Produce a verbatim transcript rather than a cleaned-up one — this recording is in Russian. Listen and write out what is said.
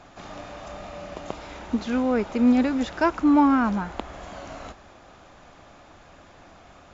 джой ты меня любишь как мама